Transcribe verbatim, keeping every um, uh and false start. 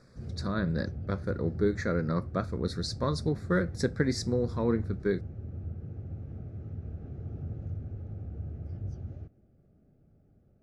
time that Buffett or Berkshire, I don't know if Buffett was responsible for it. It's a pretty small holding for Berkshire.